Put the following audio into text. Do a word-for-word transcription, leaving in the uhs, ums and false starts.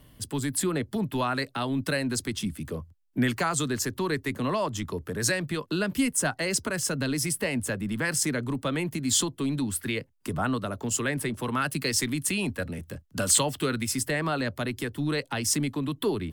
esposizione puntuale a un trend specifico. Nel caso del settore tecnologico, per esempio, l'ampiezza è espressa dall'esistenza di diversi raggruppamenti di sottoindustrie che vanno dalla consulenza informatica ai servizi internet, dal software di sistema alle apparecchiature ai semiconduttori,